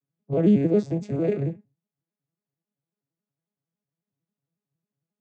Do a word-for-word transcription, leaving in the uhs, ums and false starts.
What are you listening to lately?